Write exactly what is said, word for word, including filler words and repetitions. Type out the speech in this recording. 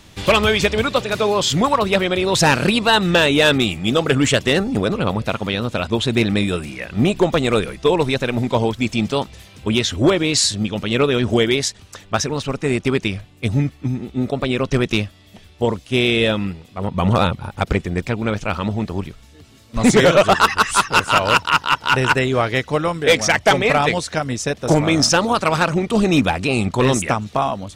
Son las nueve y siete minutos, tengan todos muy buenos días, bienvenidos a Arriba Miami. Mi nombre es Luis Chatén y bueno, les vamos a estar acompañando hasta las doce del mediodía. Mi compañero de hoy, todos los días tenemos un co-host distinto. Hoy es jueves, mi compañero de hoy jueves va a ser una suerte de T V T, es un, un, un compañero T V T, porque um, vamos, vamos a, a pretender que alguna vez trabajamos juntos, Julio. No sé, por favor. Desde Ibagué, Colombia. Exactamente. Bueno, compramos camisetas. Comenzamos para... a trabajar juntos en Ibagué, en Colombia. Estampábamos.